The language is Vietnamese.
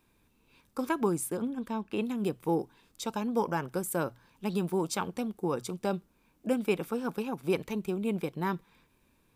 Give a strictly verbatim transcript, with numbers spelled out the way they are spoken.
Công tác bồi dưỡng nâng cao kỹ năng nghiệp vụ cho cán bộ đoàn cơ sở là nhiệm vụ trọng tâm của trung tâm. Đơn vị đã phối hợp với Học viện Thanh thiếu niên Việt Nam